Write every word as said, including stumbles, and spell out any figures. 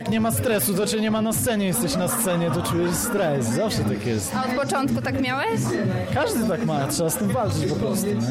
Nie ma stresu, to czy nie ma na scenie, jesteś na scenie, to czujesz stres, zawsze tak jest. A od początku tak miałeś? Każdy tak ma, trzeba z tym walczyć po prostu. Nie?